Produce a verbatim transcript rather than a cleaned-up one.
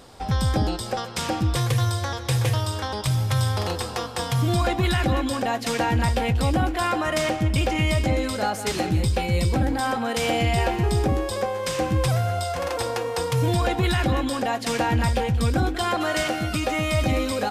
मोय बिला गो मुंडा छोड़ा नाखे कोनो काम रे डीजे जे उड़ा से लगे के मोर नाम रे मोय बिला गो मुंडा छोड़ा नाखे कोनो काम रे डीजे जे उड़ा